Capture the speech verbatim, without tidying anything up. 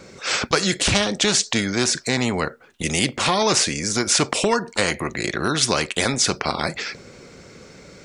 But you can't just do this anywhere. You need policies that support aggregators like NSAPI